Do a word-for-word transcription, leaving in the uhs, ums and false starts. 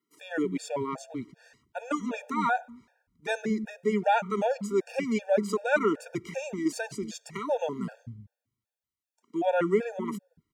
there that we saw last week. And not only that, then they, they, they rat them out to the king. He writes a letter to the king, essentially just telling on them. But what I really want to